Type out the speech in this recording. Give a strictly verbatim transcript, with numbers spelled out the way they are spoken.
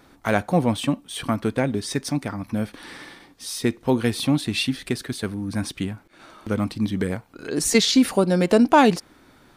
à la Convention sur un total de sept cent quarante-neuf. Cette progression, ces chiffres, qu'est-ce que ça vous inspire, Valentine Zuber? Ces chiffres ne m'étonnent pas. Ils